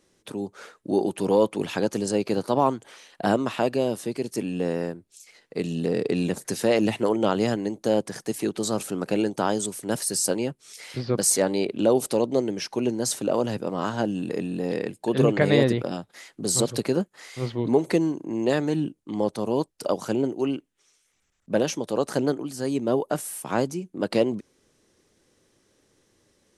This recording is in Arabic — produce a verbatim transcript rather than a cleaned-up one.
مترو وقطارات والحاجات اللي زي كده طبعا. اهم حاجة فكرة ال ال الاختفاء اللي احنا قلنا عليها، ان انت تختفي وتظهر في المكان اللي انت عايزه في نفس الثانية. بس بالظبط. يعني لو افترضنا ان مش كل الناس في الاول هيبقى معاها ال ال القدرة ان هي الإمكانية دي. تبقى بالظبط مظبوط. كده. مظبوط. ممكن نعمل مطارات، او خلينا نقول بلاش مطارات، خلينا نقول زي موقف عادي، مكان